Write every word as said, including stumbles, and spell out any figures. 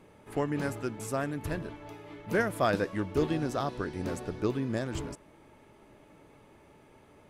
forming as the design intended. Verify that your building is operating as the building management